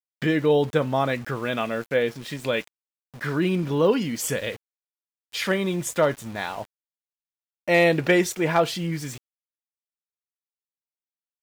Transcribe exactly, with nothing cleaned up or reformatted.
big old demonic grin on her face, and she's like, green glow, you say? Training starts now. And basically how she uses